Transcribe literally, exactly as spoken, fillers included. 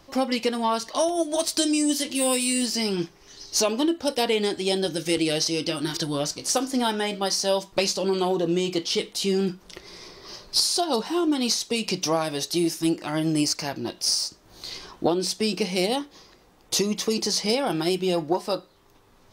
probably going to ask, oh, what's the music you're using? So I'm going to put that in at the end of the video so you don't have to ask. It's something I made myself based on an old Amiga chiptune. So, how many speaker drivers do you think are in these cabinets? One speaker here, two tweeters here, and maybe a woofer